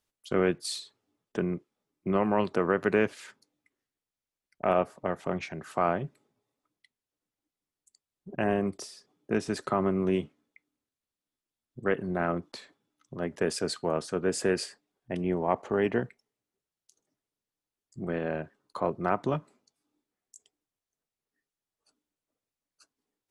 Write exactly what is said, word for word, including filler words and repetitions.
So it's the normal derivative of our function phi. And this is commonly written out like this as well. So this is a new operator with, called nabla.